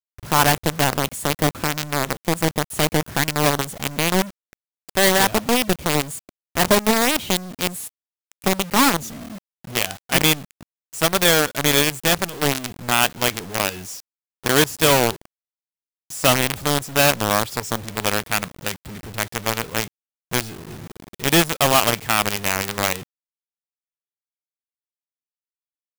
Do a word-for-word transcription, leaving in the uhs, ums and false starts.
product of that like psychocarny world. It feels like that psychocarny world is ending very rapidly yeah. because that whole narration is going to be gone soon. Yeah, I mean, some of their, I mean, it's definitely not like it was. There is still some influence of that, and there are still some people that are kind of like pretty protective of it. Like, there's, it is a lot like comedy now. You're right.